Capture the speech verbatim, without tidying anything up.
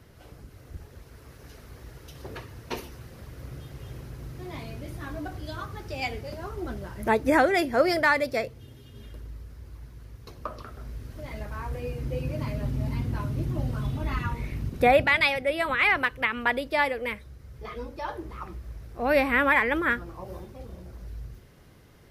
Cái này biết sao nó bắt gót, nó che được cái gót của mình lại. Rồi chị thử đi, thử viên đôi đi chị. Cái này là bao đi, đi cái này là an toàn nhất luôn mà không có đau. Chị, bà này đi ra ngoài mà mặc đầm bà đi chơi được nè. Lạnh chết đầm. Ủa vậy hả? Mà lạnh lắm hả?